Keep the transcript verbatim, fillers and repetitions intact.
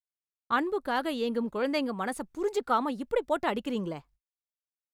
அன்புக்காக ஏங்கும் குழந்தைங்க மனச புரிஞ்சுக்காம இப்படி போட்டு அடிக்கறீங்களே.